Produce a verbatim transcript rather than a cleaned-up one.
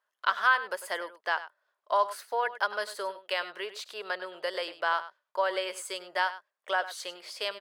ꯑꯍꯥꯟꯕ ꯁꯔꯨꯛꯇ ꯑꯣꯛꯁꯐꯣꯔꯗ ꯑꯃꯁꯨꯡ ꯀꯦꯝꯕ꯭ꯔꯤꯖꯀꯤ ꯃꯅꯨꯡꯗ ꯂꯩꯕ ꯀꯣꯂꯦꯖꯁꯤꯡꯗ ꯀ꯭ꯂꯕꯁꯤꯡ ꯁꯦꯝ